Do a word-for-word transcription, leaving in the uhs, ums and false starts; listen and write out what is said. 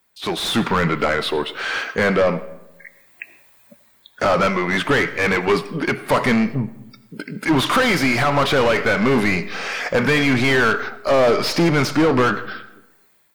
still super into dinosaurs. And um, uh, that movie's great. And it was it fucking... It was crazy how much I liked that movie. And then you hear uh, Steven Spielberg